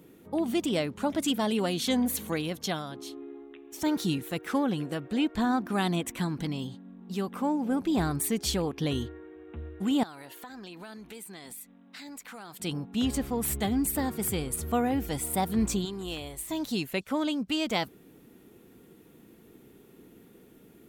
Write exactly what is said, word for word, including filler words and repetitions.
or video property valuations free of charge. Thank you for calling the Blue Pearl Granite Company. Your call will be answered shortly. We are a family-run business, handcrafting beautiful stone surfaces for over seventeen years. Thank you for calling Beardev.